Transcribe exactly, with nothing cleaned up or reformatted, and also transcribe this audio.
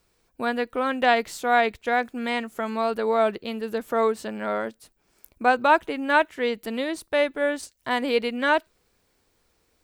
when the Klondike strike dragged men from all the world into the frozen north. But Buck did not read the newspapers, and he did not